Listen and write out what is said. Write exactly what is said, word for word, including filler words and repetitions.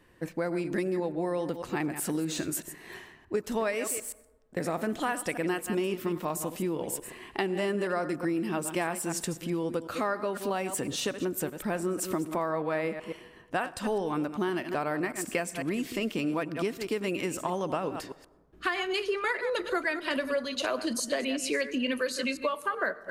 where we bring you a world of climate solutions. With toys, there's often plastic, and that's made from fossil fuels. And then there are the greenhouse gases to fuel the cargo flights and shipments of presents from far away. That toll on the planet got our next guest rethinking what gift-giving is all about. Hi, I'm Nikki Martin, the program head of Early Childhood Studies here at the University of Guelph-Humber.